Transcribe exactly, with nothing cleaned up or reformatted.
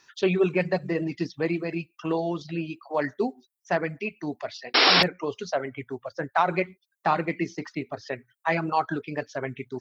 So you will get that then it is very, very closely equal to seventy-two percent, somewhere close to seventy-two percent. Target, target is sixty percent. I am not looking at seventy-two.